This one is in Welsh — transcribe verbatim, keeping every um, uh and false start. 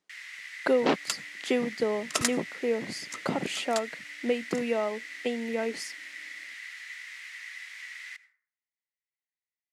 Gowt, jiwdo, niwclews, corsiog, meudwyol, einioes.